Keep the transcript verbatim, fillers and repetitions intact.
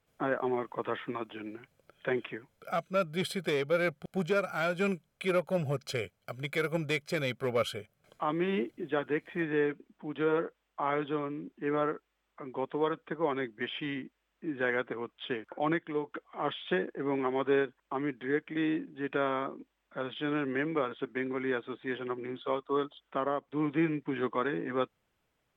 আমার কথা শোনার জন্য। Thank you. আপনার দৃষ্টিতে এবারে পূজার আয়োজন কিরকম হচ্ছে, আপনি কিরকম দেখছেন এই প্রবাসে? আমি যা দেখছি যে পূজার আয়োজন এবার গতবারের থেকে অনেক বেশি জায়গাতে হচ্ছে, অনেক লোক আসছে এবং আমাদের আমি ডিরেক্টলি যেটা অ্যাসোসিয়েশনের member Bengali association of new south Wales, তারা দুদিন পুজো করে। এবার